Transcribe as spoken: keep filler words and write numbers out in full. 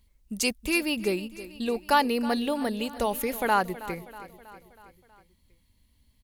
ਜਿੱਥੇ ਵੀ ਗਈ ਲੋਕਾਂ ਨੇ ਮੱਲੋ ਮੱਲੀ ਤੋਹਫ਼ੇ ਫੜਾ ਦਿੱਤੇ.